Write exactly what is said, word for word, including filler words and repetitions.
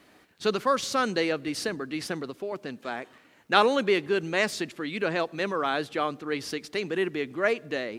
So the first Sunday of December, December the fourth, in fact, not only be a good message for you to help memorize John three sixteen, but it'll be a great day